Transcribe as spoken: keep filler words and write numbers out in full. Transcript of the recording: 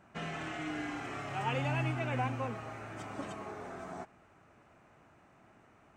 गाड़ी जाना नीचे का ढांग खोल।